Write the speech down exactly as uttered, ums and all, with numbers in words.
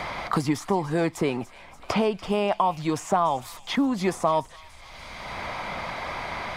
because you're still hurting. Take care of yourself. Choose yourself.